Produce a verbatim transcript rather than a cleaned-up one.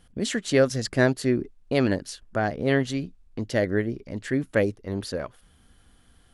Mister Childs has come to eminence by energy, integrity, and true faith in himself.